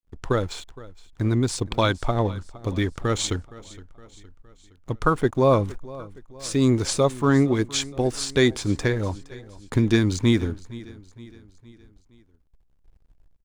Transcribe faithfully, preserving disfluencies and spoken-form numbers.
oppressed, and the misapplied power of the oppressor. A perfect love, seeing the suffering which both states entail, condemns neither.